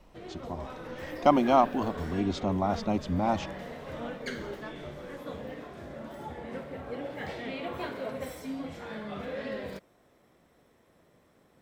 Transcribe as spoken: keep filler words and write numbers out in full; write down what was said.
six o'clock. Coming up, we'll have the latest on last night's match.